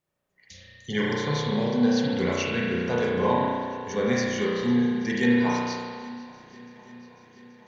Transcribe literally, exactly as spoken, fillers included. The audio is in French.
Il reçoit son ordination de l'archevêque de Paderborn, Johannes Joachim Degenhardt.